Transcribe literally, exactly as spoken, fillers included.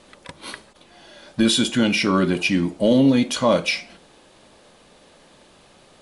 This is to ensure that you only touch